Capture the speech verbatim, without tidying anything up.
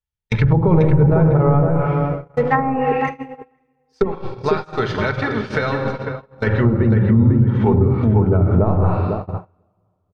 Thank you for calling. Good night, Mara. Good night. So, last question. Have you ever felt like you were being used for the for la la la?